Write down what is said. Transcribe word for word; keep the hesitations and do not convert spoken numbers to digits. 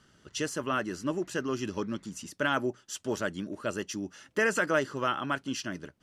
ČEZ vládě znovu předložit hodnotící zprávu s pořadím uchazečů. Tereza Glajchová a Martin Schneider.